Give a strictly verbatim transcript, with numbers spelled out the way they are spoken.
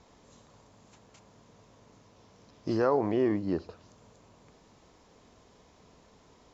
я умею есть